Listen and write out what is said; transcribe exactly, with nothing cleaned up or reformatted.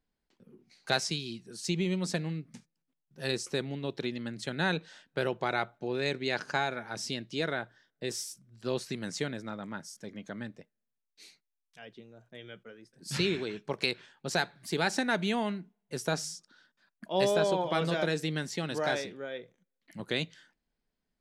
casi, sí vivimos en un este mundo tridimensional, pero para poder viajar así en tierra es dos dimensiones nada más, técnicamente. Ay, chinga, ahí me perdiste. Sí, güey, porque, o sea, si vas en avión, estás, oh, estás ocupando o sea, tres dimensiones right, casi. Right. ¿Ok?